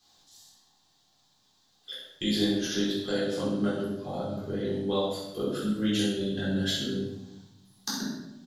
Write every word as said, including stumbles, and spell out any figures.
These industries play a fundamental part in creating wealth both regionally and nationally.